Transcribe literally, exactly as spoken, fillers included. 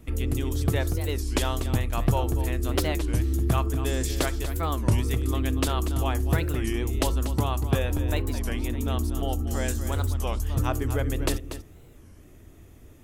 Making new steps, this young man got both hands on deck. Got been distracted from music long enough. Quite frankly, it wasn't rough. If faith is bringing up small prayers when I'm stuck, I'll be reminiscing.